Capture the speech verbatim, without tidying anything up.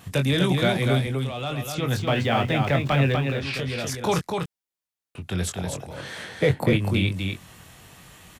da dire Luca, e lo, e lo la lezione sbagliata in campagna elettorale scegliere scor tutte le scuole, e quindi, e quindi